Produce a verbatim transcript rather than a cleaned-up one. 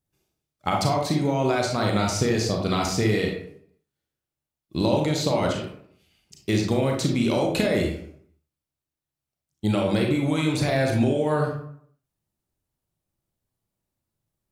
I talked to you all last night and I said something. I said, Logan Sargent is going to be okay. You know, maybe Williams has more